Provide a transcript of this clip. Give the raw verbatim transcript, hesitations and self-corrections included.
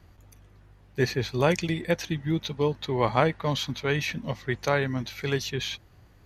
This is likely attributable to a high concentration of retirement villages.